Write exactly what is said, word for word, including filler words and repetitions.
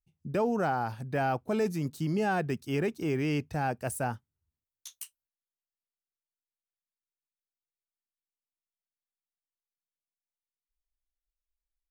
daura da Kwalejin Kimiyya da Ƙere-ƙere ta ƙasa.